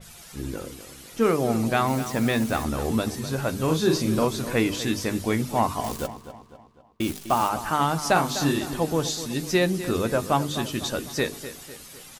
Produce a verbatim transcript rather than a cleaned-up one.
是的，就是我们刚刚前面讲的，我们其实很多事情都是可以事先规划好的，把它像是透过时间格的方式去呈现。